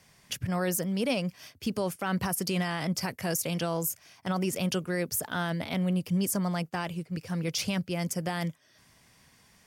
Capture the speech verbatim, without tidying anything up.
entrepreneurs and meeting people from Pasadena and Tech Coast Angels and all these angel groups. Um, and when you can meet someone like that who can become your champion to then